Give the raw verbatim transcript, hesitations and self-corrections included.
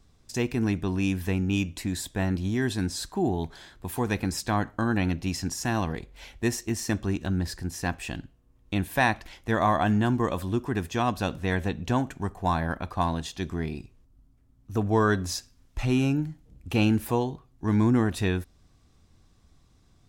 mistakenly believe they need to spend years in school before they can start earning a decent salary. This is simply a misconception. In fact, there are a number of lucrative jobs out there that don't require a college degree. The words paying, gainful, remunerative,